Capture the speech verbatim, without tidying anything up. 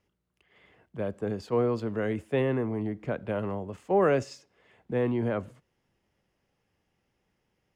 that the soils are very thin, and when you cut down all the forests, then you have